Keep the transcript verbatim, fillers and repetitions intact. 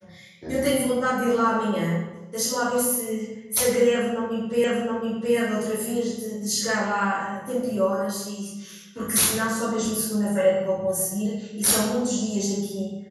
Eu tenho vontade de ir lá amanhã. Deixa lá ver se, se a greve não me impede, não me impede outra vez de, de chegar lá a tempo e horas, e, porque senão só mesmo segunda-feira é que vou conseguir, e são muitos dias aqui